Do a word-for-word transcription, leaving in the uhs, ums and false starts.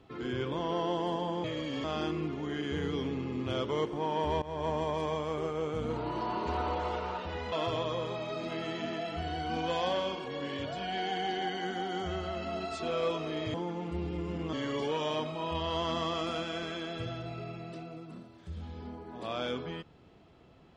belong and we'll never part. Love me, love me, dear. Tell me you are mine. I'll be